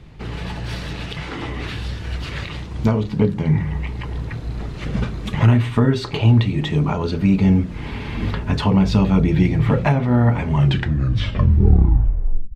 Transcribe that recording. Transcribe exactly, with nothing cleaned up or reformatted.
That was the big thing. When I first came to YouTube, I was a vegan. I told myself I'd be vegan forever. I wanted to convince